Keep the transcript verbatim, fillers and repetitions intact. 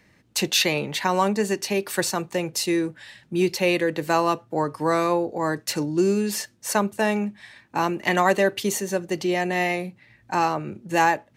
to change? How long does it take for something to mutate or develop or grow or to lose something? Um, and are there pieces of the D N A um, that